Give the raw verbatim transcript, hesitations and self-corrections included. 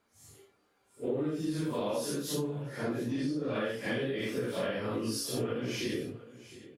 Ohne diese Voraussetzung kann in diesem Bereich keine echte Freihandelszone entstehen.